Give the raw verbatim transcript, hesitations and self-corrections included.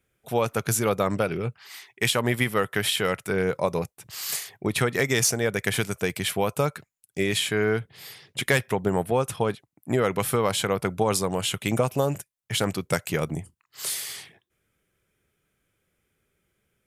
voltak az irodán belül, és ami WeWork-ös sört adott. Úgyhogy egészen érdekes ötleteik is voltak, és csak egy probléma volt, hogy New Yorkba fölvásároltak borzalmas sok ingatlant, és nem tudták kiadni.